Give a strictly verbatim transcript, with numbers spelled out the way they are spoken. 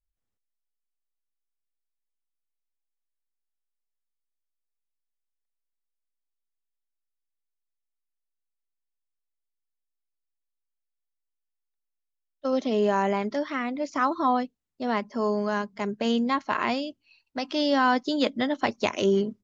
Tôi thì ờ, làm thứ hai đến thứ sáu thôi, nhưng mà thường ờ, campaign nó phải mấy cái ờ, chiến dịch đó nó phải chạy